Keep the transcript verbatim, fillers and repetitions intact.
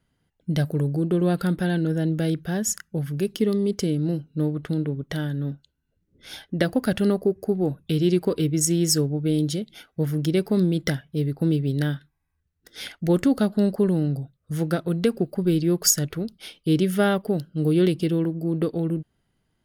Dda ku luguudo lwa Kampala Northern Bypass ovuge kilomita emu n'obutundu butaano. Ddako katono ku kkubo eririko ebiziyiza obubenje ovugireko mita ebikumi bina. Bw'otuuka ku nkulungo vuga odde ku kkubo eryokusatu erivaako ng'oyolekera oluguudo olu